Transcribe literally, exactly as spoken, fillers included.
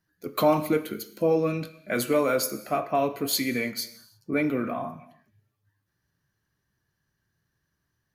The conflict with Poland, as well as the papal proceedings, lingered on.